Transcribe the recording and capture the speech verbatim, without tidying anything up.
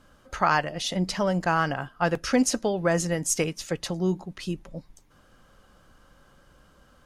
Pradesh and Telangana are the principal resident states for Telugu people.